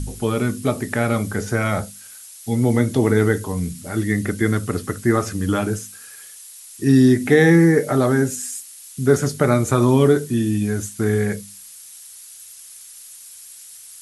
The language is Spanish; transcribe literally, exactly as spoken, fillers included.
o poder platicar, aunque sea un momento breve, con alguien que tiene perspectivas similares y que a la vez desesperanzador y este